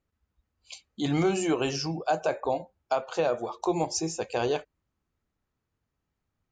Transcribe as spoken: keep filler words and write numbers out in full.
Il mesure et joue attaquant après avoir commencé sa carrière.